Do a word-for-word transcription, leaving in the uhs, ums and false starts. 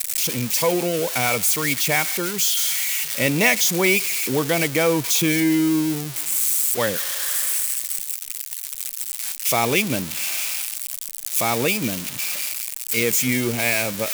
in total out of three chapters. And next week, we're going to go to where? Philemon. Philemon. If you have